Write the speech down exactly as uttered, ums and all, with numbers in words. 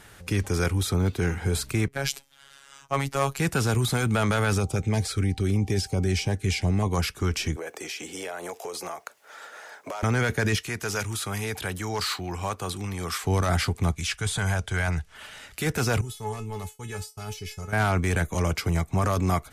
kétezer-huszonöthöz képest, amit a kétezer-huszonötben bevezetett megszorító intézkedések és a magas költségvetési hiány okoznak. Bár a növekedés kétezer-huszonhétre gyorsulhat az uniós forrásoknak is köszönhetően, kétezer-huszonhatban a fogyasztás és a reálbérek alacsonyak maradnak,